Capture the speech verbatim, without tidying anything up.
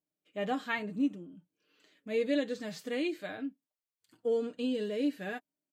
ja, dan ga je het niet doen. Maar je wil er dus naar streven om in je leven